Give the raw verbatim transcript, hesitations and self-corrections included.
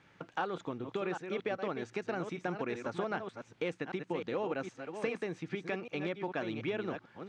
a los conductores y peatones que transitan por esta zona. Este tipo de obras se intensifican en época de invierno,